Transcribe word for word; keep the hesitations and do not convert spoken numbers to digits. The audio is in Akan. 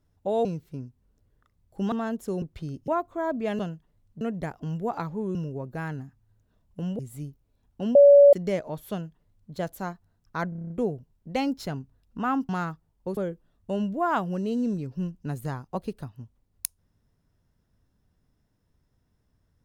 ɔwɔ mfimfini. Kumamantew pii. Mmoakorabea no da mmoa ahorow mu wɔ Ghana. Mmoa ezi. Mmoa te dɛ ɔson, gyata, adodow, dɛnkyɛm, mampa, osor, mmoa a hɔn enyim yɛ hu na dza ɔkeka ho.